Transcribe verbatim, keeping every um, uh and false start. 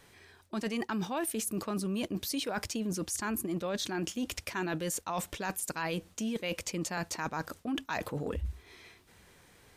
Unter den am häufigsten konsumierten psychoaktiven Substanzen in Deutschland liegt Cannabis auf Platz drei, direkt hinter Tabak und Alkohol.